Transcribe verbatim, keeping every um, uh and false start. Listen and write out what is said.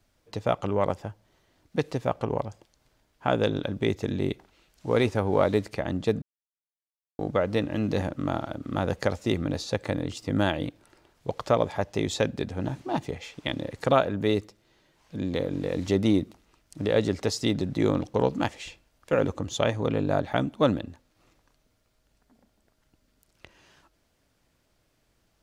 اتفاق الورثة باتفاق الورثة. هذا البيت اللي ورثه والدك عن جد وبعدين عنده ما, ما ذكرتيه من السكن الاجتماعي واقترض حتى يسدد هناك، ما فيها شيء. يعني إكراء البيت الجديد لأجل تسديد الديون القروض ما في شيء، فعلكم صحيح ولله الحمد والمنة.